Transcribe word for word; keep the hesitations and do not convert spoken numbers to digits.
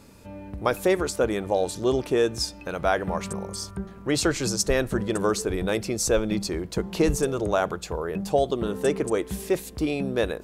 My favorite study involves little kids and a bag of marshmallows. Researchers at Stanford University in nineteen seventy-two took kids into the laboratory and told them that if they could wait fifteen minutes